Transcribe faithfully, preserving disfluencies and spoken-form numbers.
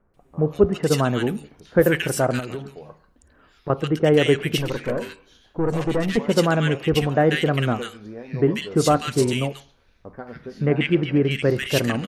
മുപ്പത് ശതമാനവും ഫെഡറൽ സർക്കാർ നൽകും. പദ്ധതിക്കായി അപേക്ഷിക്കുന്നവർക്ക് കുറഞ്ഞത് രണ്ട് ശതമാനം നിക്ഷേപം ഉണ്ടായിരിക്കണമെന്ന് ബിൽ ശുപാർശ ചെയ്യുന്നു. നെഗറ്റീവ് ഗിയറിംഗ് പരിഷ്കരണം